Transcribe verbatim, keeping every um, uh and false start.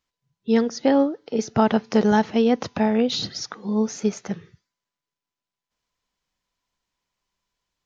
Youngsville is part of the Lafayette Parish School System.